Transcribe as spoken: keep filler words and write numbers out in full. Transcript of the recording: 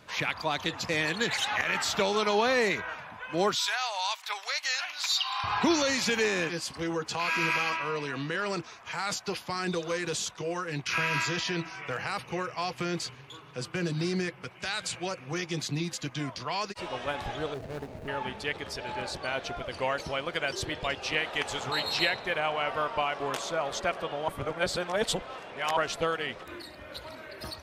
Shot clock at ten, and it's stolen away. Morsell off to Wiggins, who lays it in. As we were talking about earlier, Maryland has to find a way to score in transition. Their half-court offense has been anemic, but that's what Wiggins needs to do. Draw the, to the length, really hurting Fairleigh Dickinson in this matchup with the guard play. Look at that speed by Jenkins, is rejected, however, by Morsell. Stepped on the line for the West End Lancel. Now fresh thirty.